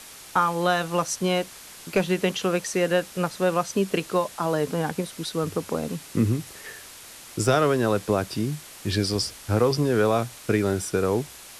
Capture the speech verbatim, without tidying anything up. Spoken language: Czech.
ale vlastně každý ten člověk si jede na své vlastní triko, ale je to nějakým způsobem propojený. Mm-hmm. Zároveň ale platí, že zo hrozne veľa freelancerov